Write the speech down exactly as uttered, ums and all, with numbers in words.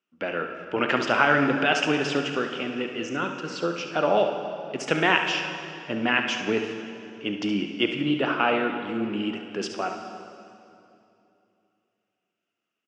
better. But when it comes to hiring, the best way to search for a candidate is not to search at all. It's to match, and match with Indeed. If you need to hire, you need this platform.